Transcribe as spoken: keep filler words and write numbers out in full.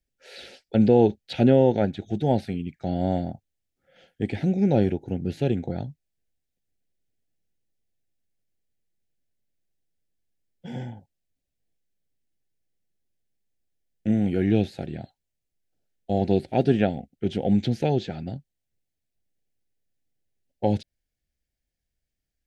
아니, 너 자녀가 이제 고등학생이니까 이렇게 한국 나이로 그럼 몇 살인 거야? 응, 열여섯 살이야. 어, 너 아들이랑 요즘 엄청 싸우지 않아? 어,